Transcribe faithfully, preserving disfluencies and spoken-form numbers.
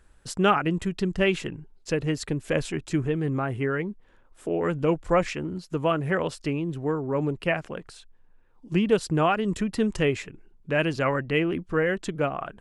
"Us not into temptation," said his confessor to him in my hearing, for, though Prussians, the von Harrelsteins were Roman Catholics. "Lead us not into temptation. That is our daily prayer to God."